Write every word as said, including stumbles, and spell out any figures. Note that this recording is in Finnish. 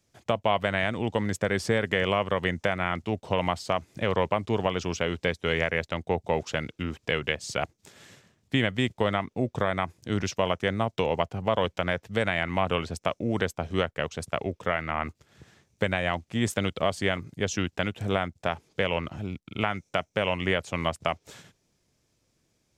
tapaa Venäjän ulkoministeri Sergei Lavrovin tänään Tukholmassa Euroopan turvallisuus- ja yhteistyöjärjestön kokouksen yhteydessä. Viime viikkoina Ukraina, Yhdysvallat ja NATO ovat varoittaneet Venäjän mahdollisesta uudesta hyökkäyksestä Ukrainaan. Venäjä on kiistänyt asian ja syyttänyt länttä pelon, länttä pelon lietsonnasta.